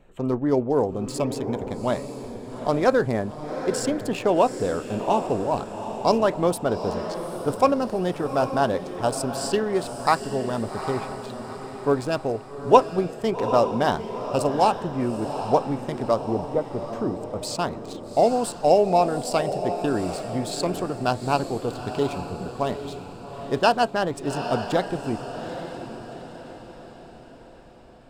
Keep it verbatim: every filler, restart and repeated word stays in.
from the real world in some significant way. On the other hand, it seems to show up there an awful lot. Unlike most metaphysics, the fundamental nature of mathematics has some serious practical ramifications. For example, what we think about math has a lot to do with what we think about the objective truth of science. Almost all modern scientific theories use some sort of mathematical justification for their claims. If that mathematics isn't objectively